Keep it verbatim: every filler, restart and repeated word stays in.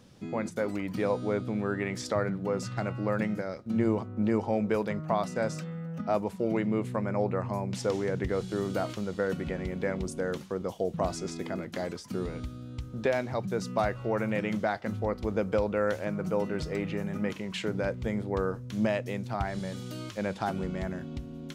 Points that we dealt with when we were getting started was kind of learning the new new home building process uh, before we moved from an older home. So we had to go through that from the very beginning, and Dan was there for the whole process to kind of guide us through it. Dan helped us by coordinating back and forth with the builder and the builder's agent and making sure that things were met in time and in a timely manner.